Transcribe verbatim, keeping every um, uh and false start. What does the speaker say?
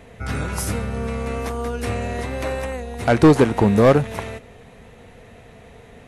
Altos del Cóndor.